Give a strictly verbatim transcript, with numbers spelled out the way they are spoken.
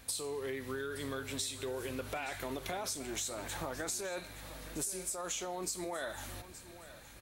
Also a rear emergency door in the back on the passenger side. Like I said, the seats are showing some wear.